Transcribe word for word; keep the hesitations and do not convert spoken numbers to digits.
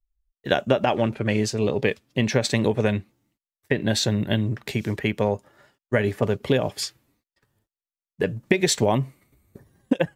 that that that one for me is a little bit interesting, other than fitness and and keeping people ready for the playoffs. The biggest one